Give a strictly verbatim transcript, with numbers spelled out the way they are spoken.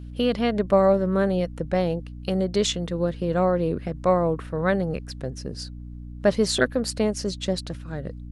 He had had to borrow the money at the bank in addition to what he had already had borrowed for running expenses. But his circumstances justified it.